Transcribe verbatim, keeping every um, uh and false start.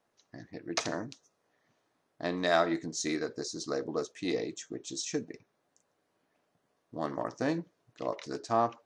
and hit return. And now you can see that this is labeled as pH, which it should be. One more thing, go up to the top,